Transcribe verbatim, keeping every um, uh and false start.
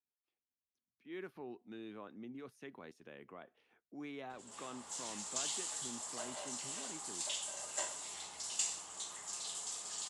Beautiful move on. I mean, your segues today are great. We uh, we've gone from budget to inflation to what is it?